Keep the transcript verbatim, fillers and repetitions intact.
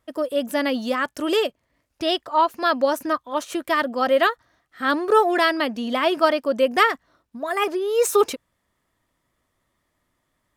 एकजना यात्रुले टेक अफमा बस्न अस्वीकार गरेर हाम्रो उडानमा ढिलाइ गरेको देख्दा मलाई रिस उठ्यो।